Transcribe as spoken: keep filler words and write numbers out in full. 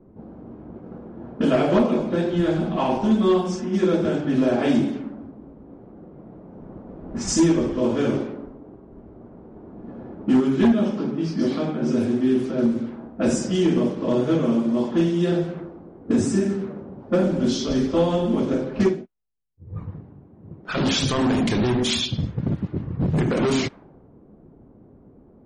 العبارة الثانية أعطنا سيرة بلا عيب، السيرة الطاهرة. يقول لنا القديس يوحنا ذهبي الفم السيرة الطاهرة النقية تسد فم الشيطان وتبكيه. هل الشيطان ما يتكلمش؟ يبقى له